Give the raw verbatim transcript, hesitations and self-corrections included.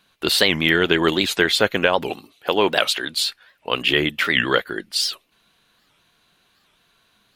The same year they released their second album, "Hello Bastards", on Jade Tree Records.